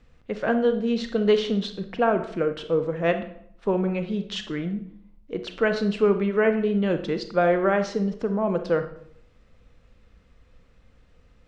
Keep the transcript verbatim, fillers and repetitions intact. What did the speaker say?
If under these conditions a cloud floats overhead, forming a heat screen, its presence will be readily noticed by a rise in the thermometer.